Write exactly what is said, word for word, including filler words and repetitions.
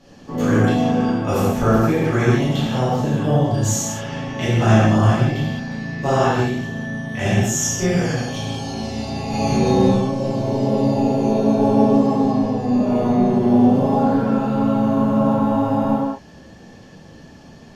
Fruit of perfect, radiant health and wholeness in my mind, body, and spirit.